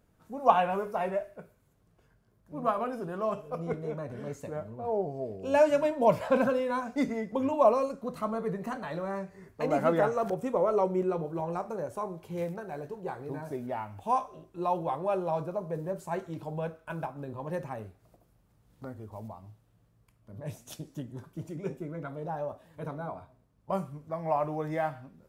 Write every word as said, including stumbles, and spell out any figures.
วุ่นวายนะเว็บไซต์เนี่ยวุ่นวายมากที่สุดในโลกนี่นี่ไม่ถึงไม่เสร็จโอ้โหแล้วยังไม่หมดนะนี่นะมึงรู้ป่ะแล้วกูทำอะไรไปถึงขั้นไหนเลยไหมไอ้นี่คือการระบบที่บอกว่าเรามีระบบรองรับตั้งแต่ซ่อมเคมตั้งแต่อะไรทุกอย่างนี่นะทุกสิ่งอย่างเพราะเราหวังว่าเราจะต้องเป็นเว็บไซต์อีคอมเมิร์ซอันดับหนึ่งของประเทศไทยนั่นคือความหวังแต่ไม่จริงจริงจริงเรื่องจริงไม่ทำไม่ได้ว่ะไม่ทำได้ว่ะต้องรอดูเฮีย